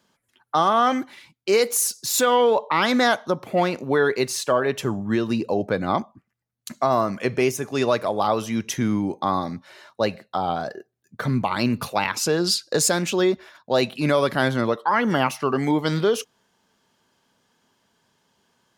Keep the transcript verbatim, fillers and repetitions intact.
Um, it's so I'm at the point where it started to really open up. Um, it basically like allows you to um like uh combine classes essentially. Like, you know, the kinds of like I mastered a move in this